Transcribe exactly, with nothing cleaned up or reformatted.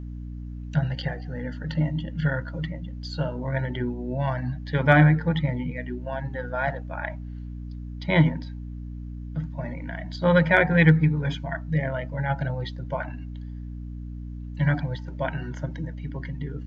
on the calculator for tangent, for a cotangent. So we're going to do one, to evaluate cotangent, you got to do one divided by tangent of zero point eight nine. So the calculator people are smart. They're like, we're not going to waste the button. They're not going to waste the button on something that people can do